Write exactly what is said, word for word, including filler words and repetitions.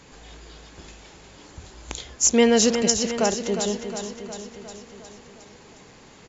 смена жидкости в картридже